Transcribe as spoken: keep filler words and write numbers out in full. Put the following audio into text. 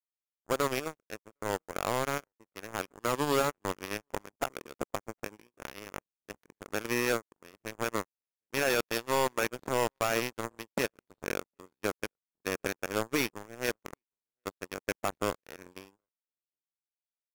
Bueno amigos, eso es todo por ahora. Si tienes alguna duda, no olvides comentarlo. Yo te paso este link ahí en la descripción del video. Me dices, bueno, mira, yo tengo Microsoft Office dos mil siete, entonces yo te, de treinta y dos bits, un ejemplo. Entonces yo te paso el link